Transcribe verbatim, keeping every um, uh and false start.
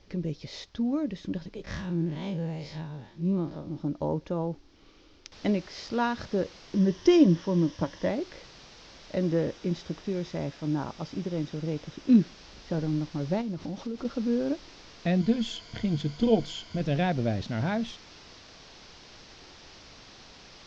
ik een beetje stoer. Dus toen dacht ik, ik ga mijn rijbewijs halen. Niemand had nog een auto. En ik slaagde meteen voor mijn praktijk. En de instructeur zei van, nou, als iedereen zo reed als u, zou er nog maar weinig ongelukken gebeuren. En dus ging ze trots met een rijbewijs naar huis.